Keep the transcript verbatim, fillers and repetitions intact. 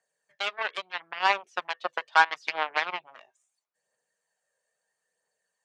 They were in your mind so much of the time as you were writing this.